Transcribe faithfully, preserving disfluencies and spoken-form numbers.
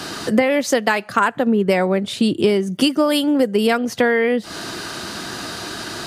there's a dichotomy there when she is giggling with the youngsters